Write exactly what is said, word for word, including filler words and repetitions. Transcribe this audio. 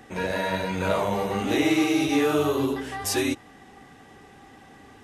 And only you to